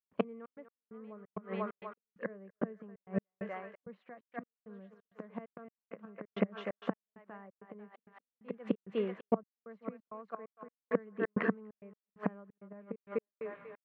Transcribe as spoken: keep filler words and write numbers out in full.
An enormous woman, woman, woman early closing day, were stretched motionless with their heads on their handkerchiefs side by side within a few feet of each, while two or three balls gracefully skirted the incoming waves and settled near their feet.